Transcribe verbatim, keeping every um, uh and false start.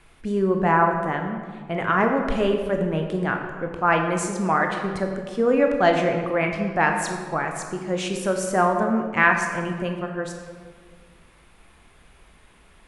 few about them, and I will pay for the making up," replied Missus March, who took peculiar pleasure in granting Beth's request because she so seldom asked anything for herself.